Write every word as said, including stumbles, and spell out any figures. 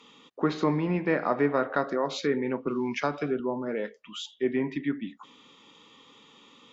Questo ominide aveva arcate ossee meno pronunciate dell'Homo erectus e denti più piccoli.